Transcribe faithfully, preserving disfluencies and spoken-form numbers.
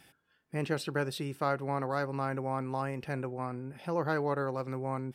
Manchester by the Sea five to one, Arrival nine to one, Lion ten to one, Hell or High Water eleven to one,